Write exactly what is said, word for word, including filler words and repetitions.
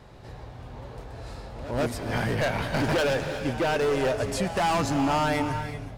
Well, that's, yeah. You've got a, you've got a, a two thousand nine